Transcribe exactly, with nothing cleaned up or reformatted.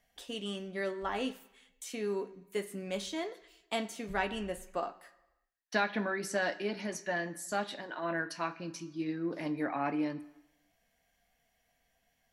dedicating your life to this mission and to writing this book. Doctor Marisa, it has been such an honor talking to you and your audience.